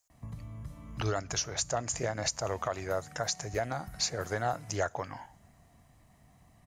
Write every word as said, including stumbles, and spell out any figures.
Durante su estancia en esta localidad castellana se ordena diácono.